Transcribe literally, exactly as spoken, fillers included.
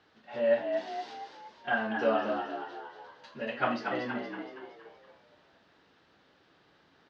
here, and um, then it comes in.